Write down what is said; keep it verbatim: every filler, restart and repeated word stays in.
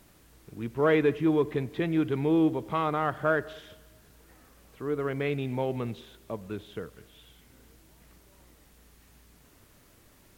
We pray that you will continue to move upon our hearts through the remaining moments of this service.